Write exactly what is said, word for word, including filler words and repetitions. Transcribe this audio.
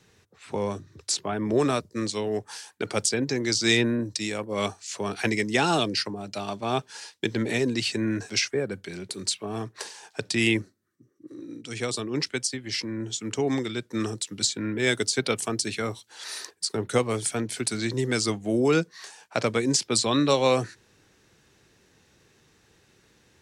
vor zwei Monaten so eine Patientin gesehen, die aber vor einigen Jahren schon mal da war, mit einem ähnlichen Beschwerdebild. Und zwar hat die durchaus an unspezifischen Symptomen gelitten, hat ein bisschen mehr gezittert, fand sich auch im Körper, fand, fühlte sich nicht mehr so wohl, hat aber insbesondere